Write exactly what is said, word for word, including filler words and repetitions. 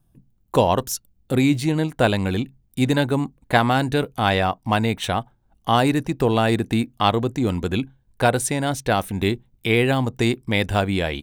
Corps, regional തലങ്ങളിൽ ഇതിനകം commander ആയ മനേക്ഷാ ആയിരത്തി തൊള്ളായിരത്തി അറുപത്തിയൊമ്പതിൽ കരസേനാ സ്റ്റാഫിന്റെ ഏഴാമത്തെ മേധാവിയായി.